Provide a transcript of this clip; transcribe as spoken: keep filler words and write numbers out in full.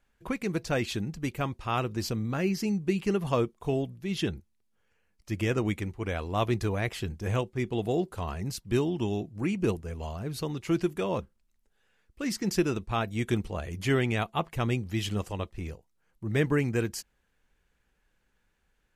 A quick invitation to become part of this amazing beacon of hope called Vision. Together we can put our love into action to help people of all kinds build or rebuild their lives on the truth of God. Please consider the part you can play during our upcoming Visionathon appeal, remembering that it's